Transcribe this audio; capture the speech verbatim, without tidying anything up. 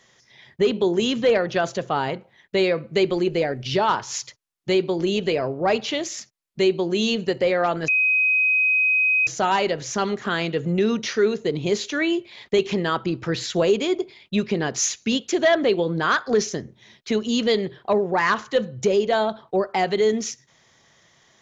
They believe they are justified. They are, they believe they are just. They believe they are righteous. They believe that they are on the side of some kind of new truth in history. They cannot be persuaded. You cannot speak to them. They will not listen to even a raft of data or evidence